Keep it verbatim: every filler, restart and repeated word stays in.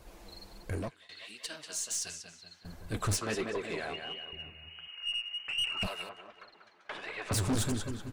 A locator? Was ist das denn? A cosmetic, okay, ja. Was Cooles.